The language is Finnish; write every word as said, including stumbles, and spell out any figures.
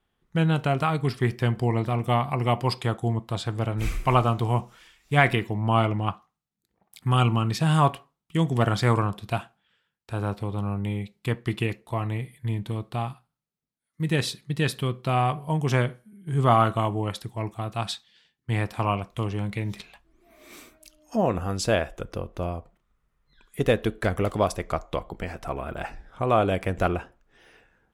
mennään täältä aikuisviihteen puolelta, alkaa, alkaa poskia kuumuttaa sen verran, niin palataan tuohon jääkiekon maailmaan, maailmaan, niin sähän oot jonkun verran seurannut tätä, tätä tuota, no, niin, keppikiekkoa, niin, niin tuota, mites, mites, tuota, onko se hyvä aikaa vuodesta, kun alkaa taas miehet halailla toisiaan kentillä? Onhan se, että tuota, itse tykkään kyllä kovasti katsoa, kun miehet halailee, halailee kentällä.